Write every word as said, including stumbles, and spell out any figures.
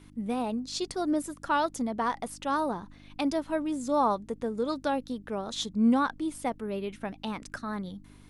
Then she told Missus Carlton about Estralla and of her resolve that the little darky girl should not be separated from Aunt Connie.